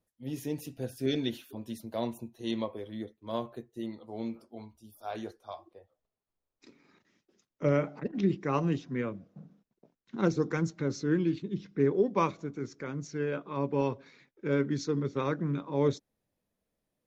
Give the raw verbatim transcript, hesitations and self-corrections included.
Wie sind Sie persönlich von diesem ganzen Thema berührt, Marketing rund um die Feiertage? Äh, eigentlich gar nicht mehr. Also ganz persönlich, ich beobachte das Ganze, aber äh, wie soll man sagen, aus